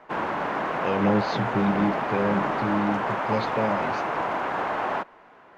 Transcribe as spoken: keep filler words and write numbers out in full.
Ou não se proibir tanto, porque lá está, isto